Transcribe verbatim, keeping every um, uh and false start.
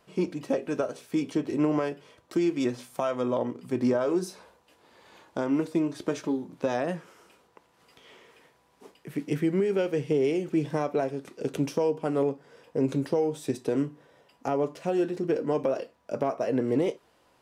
heat detector that's featured in all my previous fire alarm videos. Um, nothing special there. If, if we move over here, we have like a, a control panel and control system. I will tell you a little bit more about, about that in a minute.